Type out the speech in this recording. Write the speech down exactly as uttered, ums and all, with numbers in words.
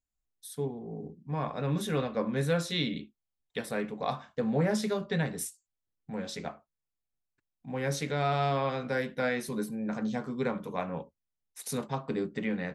そう。まあ、あの、むしろなんか珍しい野菜とか、あ、でももやしが売ってないです。もやしが。もやしがだいたいそうですね、なんかにひゃくグラムとか、あの、普通のパックで売ってるようなや